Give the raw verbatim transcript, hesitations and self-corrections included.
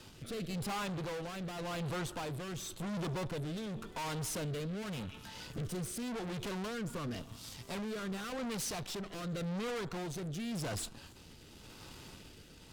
Taking time to go line by line, verse by verse through the book of Luke on Sunday morning and to see what we can learn from it. And we are now in this section on the miracles of Jesus.